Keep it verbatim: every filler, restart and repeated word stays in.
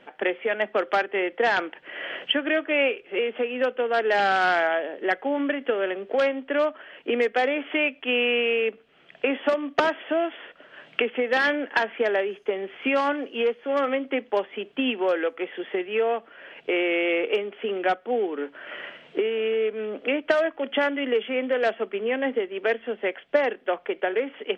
presiones por parte de Trump. Yo creo que he seguido toda la, la cumbre, todo el encuentro, y me parece que son pasos que se dan hacia la distensión y es sumamente positivo lo que sucedió eh, en Singapur. Eh, he estado escuchando y leyendo las opiniones de diversos expertos que tal vez